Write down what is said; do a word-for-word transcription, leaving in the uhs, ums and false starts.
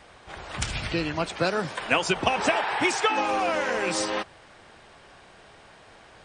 Getting much better. Nelson pops out. He scores!